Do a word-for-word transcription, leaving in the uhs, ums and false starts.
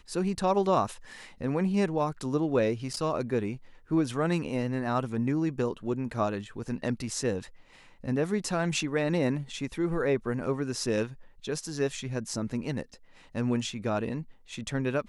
So he toddled off, and when he had walked a little way he saw a goody, who was running in and out of a newly built wooden cottage with an empty sieve, and every time she ran in she threw her apron over the sieve, just as if she had something in it, and when she got in she turned it up